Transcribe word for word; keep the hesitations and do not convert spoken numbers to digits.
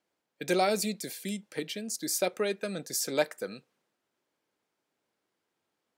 It allows you to feed pigeons, to separate them and to select them.